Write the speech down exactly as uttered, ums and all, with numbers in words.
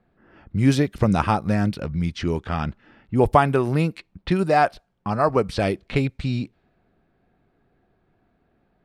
music from the Hotlands of Michoacan. You will find a link to that on our website, K P